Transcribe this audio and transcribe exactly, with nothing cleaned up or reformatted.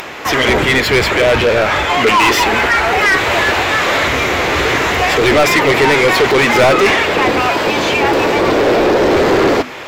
Orecchini sulle spiagge, era bellissimo. Sono rimasti qualche negozio autorizzati.